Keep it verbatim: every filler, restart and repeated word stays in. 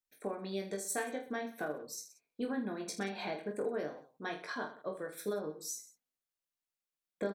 for me in the sight of my foes. You anoint my head with oil, my cup overflows. The